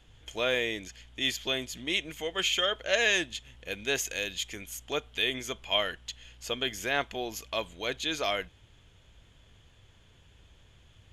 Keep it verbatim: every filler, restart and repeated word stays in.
Planes. These planes meet and form a sharp edge, and this edge can split things apart. Some examples of wedges are